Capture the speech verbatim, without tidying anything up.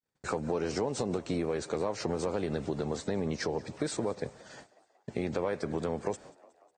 Їхав Борис Джонсон до Києва і сказав, що ми взагалі не будемо з ними нічого підписувати. І давайте будемо просто